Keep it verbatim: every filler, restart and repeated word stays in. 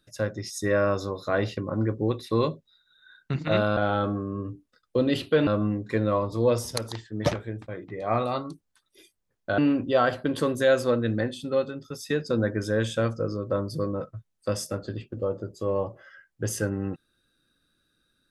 gleichzeitig sehr so reich im Angebot so. Mhm. Ähm, und ich bin, ähm, genau, sowas hört sich für mich auf jeden Fall ideal an. Ähm, ja, ich bin schon sehr so an den Menschen dort interessiert, so an der Gesellschaft, also dann so eine, was natürlich bedeutet, so ein bisschen